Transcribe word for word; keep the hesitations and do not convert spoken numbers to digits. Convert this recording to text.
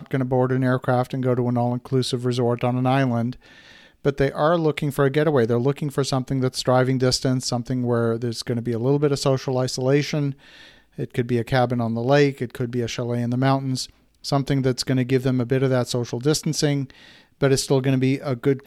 going to board an aircraft and go to an all-inclusive resort on an island, but they are looking for a getaway. They're looking for something that's driving distance, something where there's going to be a little bit of social isolation. It could be a cabin on the lake. It could be a chalet in the mountains, something that's going to give them a bit of that social distancing, but it's still going to be a good